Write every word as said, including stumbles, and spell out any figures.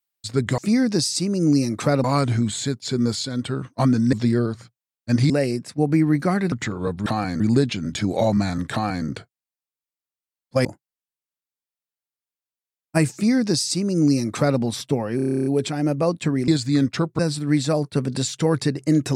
the God. Fear the seemingly incredible God who sits in the center on the neck of the earth, and he lates will be regarded as a of kind religion to all mankind. Plato. I fear the seemingly incredible story which I am about to read is the interpret as the result of a distorted intellect.